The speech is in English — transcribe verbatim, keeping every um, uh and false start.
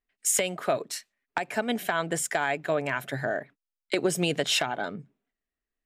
saying, quote, "I come and found this guy going after her. It was me that shot him."